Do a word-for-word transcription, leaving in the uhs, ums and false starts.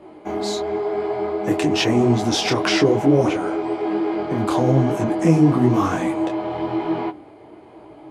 They can change the structure of water and calm an angry mind.